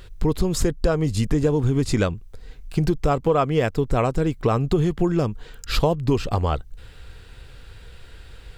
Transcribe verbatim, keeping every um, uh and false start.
প্রথম সেটটা আমি জিতে যাব ভেবেছিলাম, কিন্তু তারপর আমি এত তাড়াতাড়ি ক্লান্ত হয়ে পড়লাম। সব দোষ আমার।